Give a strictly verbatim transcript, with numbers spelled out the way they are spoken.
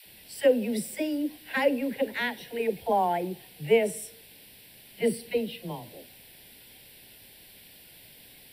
So you see how you can actually apply this, this speech model.